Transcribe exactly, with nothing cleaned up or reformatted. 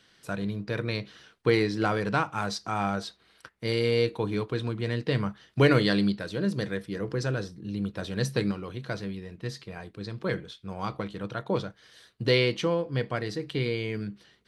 estar en internet, pues la verdad has, has eh, cogido pues muy bien el tema. Bueno, y a limitaciones me refiero pues a las limitaciones tecnológicas evidentes que hay pues en pueblos, no a cualquier otra cosa. De hecho, me parece que